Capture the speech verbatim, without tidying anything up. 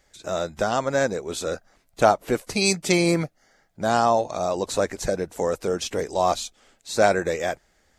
uh, dominant. It was a top fifteen team. Now uh, looks like it's headed for a third straight loss Saturday at